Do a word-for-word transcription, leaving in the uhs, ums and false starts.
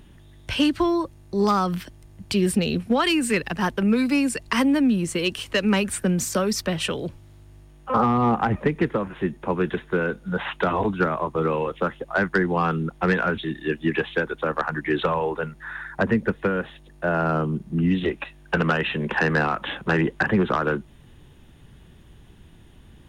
People love Disney. What is it about the movies and the music that makes them so special? Uh, I think it's obviously probably just the nostalgia of it all. It's like everyone, I mean, as you've just said, it's over one hundred years old. And I think the first um, music animation came out, maybe, I think it was either